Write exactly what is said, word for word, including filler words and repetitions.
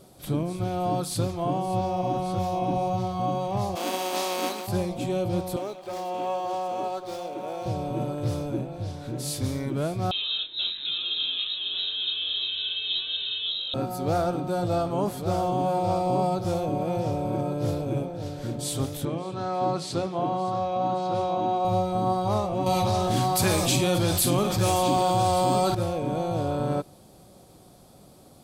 تم آسمان تکیه به تو داده سیب من بر دلم افتاده ستون آسمان تکیه به تو داده